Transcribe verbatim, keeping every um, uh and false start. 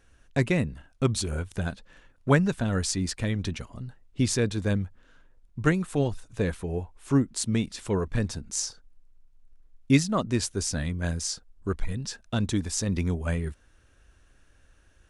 Again, observe that, when the Pharisees came to John, he said to them, "Bring forth, therefore, fruits meet for repentance." Is not this the same as, "Repent unto the sending away of